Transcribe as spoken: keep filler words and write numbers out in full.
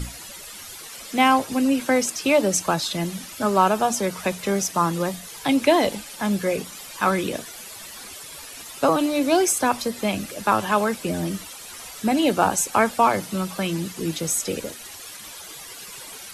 Now, when we first hear this question, a lot of us are quick to respond with, I'm good, I'm great, how are you? But when we really stop to think about how we're feeling, many of us are far from the claim we just stated.